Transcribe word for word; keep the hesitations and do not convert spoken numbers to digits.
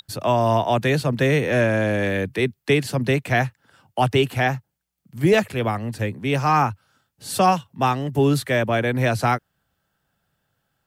og, og det, som det, øh, det, det, som det kan. Og det kan virkelig mange ting. Vi har så mange budskaber i den her sang.